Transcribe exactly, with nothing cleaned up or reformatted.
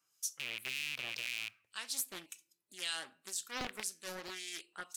Irving, but I don't know. I just think, yeah, there's great visibility up